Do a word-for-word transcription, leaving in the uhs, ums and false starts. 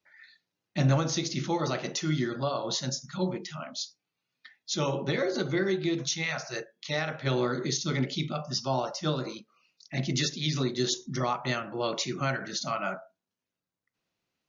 And the one sixty-four is like a two-year low since the COVID times. So there's a very good chance that Caterpillar is still going to keep up this volatility and can just easily just drop down below two hundred just on a